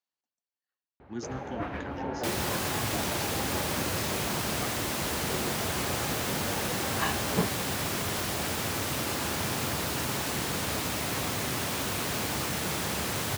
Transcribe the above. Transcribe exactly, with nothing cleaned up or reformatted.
Мы знакомы, кажется.